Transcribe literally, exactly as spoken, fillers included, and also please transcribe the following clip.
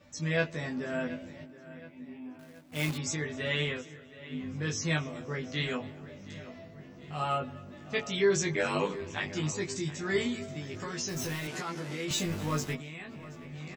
Smith, and uh, Angie's here today. Miss him a great deal. Uh, fifty years ago, nineteen sixty-three, the First Cincinnati congregation was began.